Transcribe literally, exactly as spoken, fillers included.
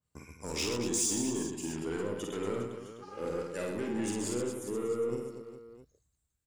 en jouant des signes, et puis vous allez voir tout à l'heure, euh, Hervé, Louis-Joseph, euh,